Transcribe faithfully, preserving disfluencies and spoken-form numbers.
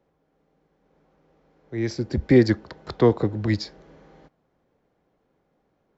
а если ты педик кто как быть